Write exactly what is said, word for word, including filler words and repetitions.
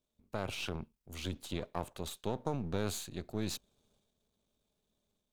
першим в житті автостопом без якоїсь